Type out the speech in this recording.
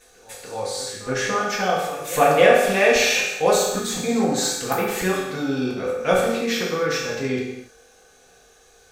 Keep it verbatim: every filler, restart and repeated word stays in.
Ostwestlandschaft. Von der Fläche Ost plus minus drei Viertel öffentliche Bürokratie.